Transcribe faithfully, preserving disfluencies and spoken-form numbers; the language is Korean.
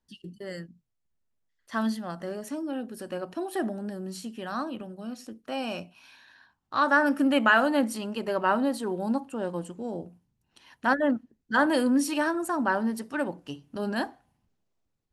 음식이든. 잠시만, 내가 생각해보자. 내가 평소에 먹는 음식이랑 이런 거 했을 때, 아, 나는 근데 마요네즈인 게 내가 마요네즈를 워낙 좋아해가지고, 나는, 나는 음식에 항상 마요네즈 뿌려 먹게. 너는?